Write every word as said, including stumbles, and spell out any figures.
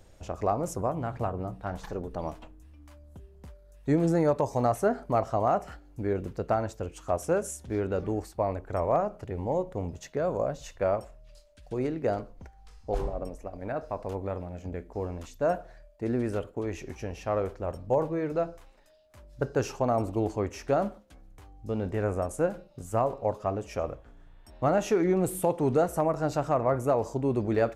qilamiz va narxlar bilan tanishtirib o'taman. Uyimizning yotoqxonasi, marhamat, bu yerda bitta tanishtirib chiqasiz. Bu yerda двухспальный krovat, remot, tumbuchka va shkaf qo'yilgan. Pollarimiz laminat, patologlar mana shunday ko'rinishda. Televizor qo'yish uchun sharoitlar bor bu yerda. Bitta ishxonamiz gulxo'y tushgan. Buni derazasi zal orqali tushadi. Mana shu uyimiz sotuvda Samarqand shahar vokzal hududi bo'lyapti.